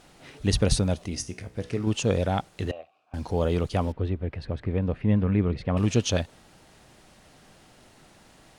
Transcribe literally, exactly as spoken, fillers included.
l'espressione artistica, perché Lucio era, ed è ancora, io lo chiamo così perché sto scrivendo, finendo un libro che si chiama Lucio c'è,